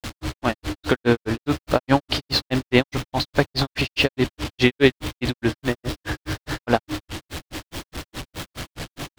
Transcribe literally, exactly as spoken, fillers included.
Ouais, parce que le, les autres pavillons qui sont M P un, je pense pas qu'ils ont fiché les G deux et les P W, mais voilà.